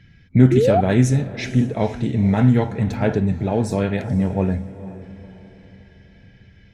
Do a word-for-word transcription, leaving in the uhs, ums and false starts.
Möglicherweise spielt auch die im Maniok enthaltene Blausäure eine Rolle.